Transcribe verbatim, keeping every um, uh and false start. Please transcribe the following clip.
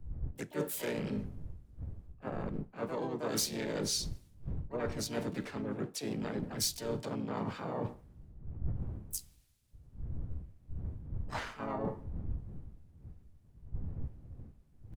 the good thing um, over all those years, work has never become a routine. I, I still don't know how how